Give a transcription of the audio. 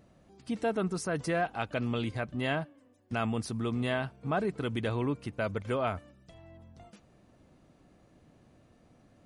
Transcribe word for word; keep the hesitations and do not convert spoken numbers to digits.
Kita tentu saja akan melihatnya, namun sebelumnya, mari terlebih dahulu kita berdoa.